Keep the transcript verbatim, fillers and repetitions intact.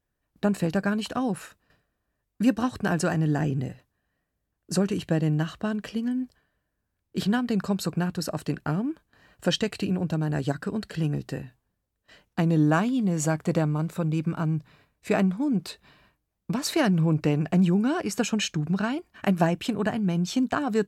Dann fällt er gar nicht auf. Wir brauchten also eine Leine. Sollte ich bei den Nachbarn klingeln? Ich nahm den Compsognathus auf den Arm, versteckte ihn unter meiner Jacke und klingelte. »Eine Leine«, sagte der Mann von nebenan, »für einen Hund.« »Was für einen Hund denn? Ein Junger? Ist er schon stubenrein? Ein Weibchen oder ein Männchen? Da wird